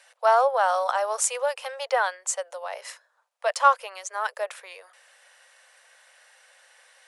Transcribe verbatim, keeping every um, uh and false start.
Well, well, I will see what can be done, said the wife. But talking is not good for you.